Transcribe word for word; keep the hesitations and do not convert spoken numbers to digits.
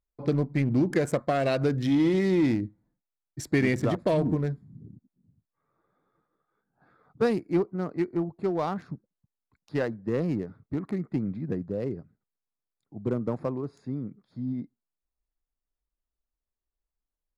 No Pinduca essa parada de experiência de palco, né? Bem, eu, não, eu, eu, o que eu acho que a ideia, pelo que eu entendi da ideia, o Brandão falou assim, que